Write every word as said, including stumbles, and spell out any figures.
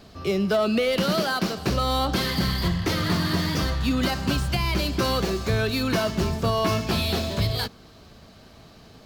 In the middle of the floor, you left me standing for the girl you loved before.